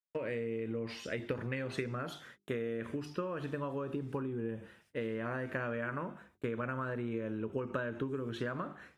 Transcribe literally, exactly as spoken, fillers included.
eh, los, hay torneos y demás, que justo, si tengo algo de tiempo libre, eh, ahora de cada verano, que van a Madrid el World Padel Tour, creo que se llama,